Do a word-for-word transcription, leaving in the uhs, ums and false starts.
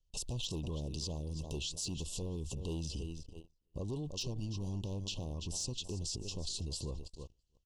Especially do I desire that they should see the fairy of the daisy, a little chubby, round-eyed child with such innocent trust in his look.